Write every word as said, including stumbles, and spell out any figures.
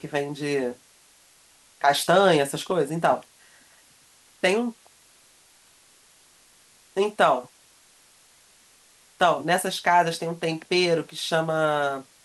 que vende castanha, essas coisas. Então, tem um... Então, então, nessas casas tem um tempero que chama